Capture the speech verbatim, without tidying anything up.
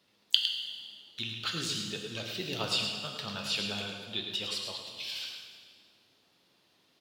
Il préside la Fédération internationale de tir sportif.